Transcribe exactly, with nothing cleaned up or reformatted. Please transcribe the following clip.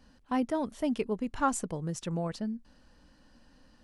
"I don't think it will be possible, Mister Morton."